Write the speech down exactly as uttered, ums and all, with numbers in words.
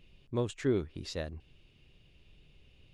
"Most true," he said.